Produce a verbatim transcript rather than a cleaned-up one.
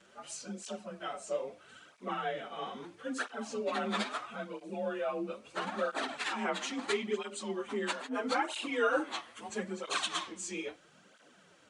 and stuff like that. So my um, Princess one, I have a L'Oreal lip plumper. I have two baby lips over here. And then back here, I'll take this out so you can see.